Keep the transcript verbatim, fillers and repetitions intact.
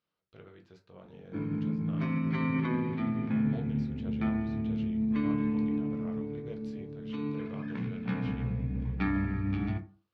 Prvé vycestovanie je účasť na modnej súťaži, alebo súťaži mladých modných návrhárov v Liberci, takže treba dozvedieť, či